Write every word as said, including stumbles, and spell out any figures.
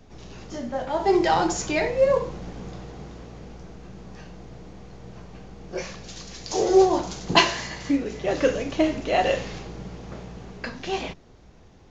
Did the oven dog scare you? Oh! He's like, yeah, because I can't get it. Go get it.